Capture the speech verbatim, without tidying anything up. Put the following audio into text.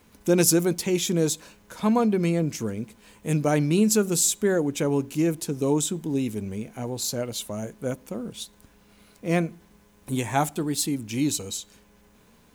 Then his invitation is, come unto me and drink, and by means of the Spirit which I will give to those who believe in me, I will satisfy that thirst. And you have to receive Jesus